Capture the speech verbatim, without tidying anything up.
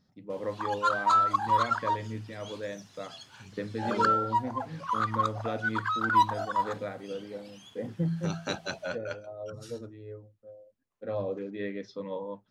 tipo proprio a ignoranti all'ennesima potenza, sempre tipo un, un Vladimir Putin con una Ferrari praticamente. Cioè, una cosa di un... però devo dire che sono